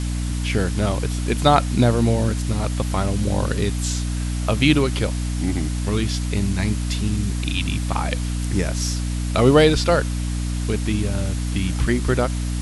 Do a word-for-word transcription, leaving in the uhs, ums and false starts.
Sure. No, it's it's not Nevermore. It's not the final more. It's A View to a Kill, mm-hmm. released in nineteen eighty-five. Yes. Are we ready to start with the uh, the pre-production?